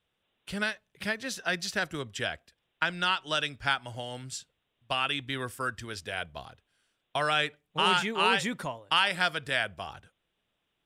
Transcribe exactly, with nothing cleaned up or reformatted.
Can I can I just I just have to object. I'm not letting Pat Mahomes' body be referred to as dad bod. All right. What would you what I, would you call it? I have a dad bod.